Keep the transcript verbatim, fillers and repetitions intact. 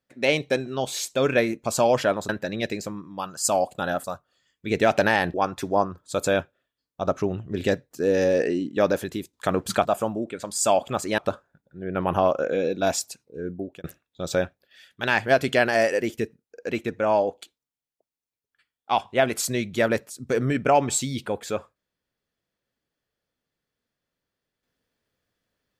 det är inte något större passage eller något sånt, ingenting som man saknar i alla fall. Vilket gör att den är en one-to-one så att säga adaption, vilket eh, jag definitivt kan uppskatta från boken som saknas egentligen nu när man har eh, läst eh, boken så att säga. Men nej, jag tycker den är riktigt, riktigt bra och ja, jävligt snygg, jävligt bra musik också.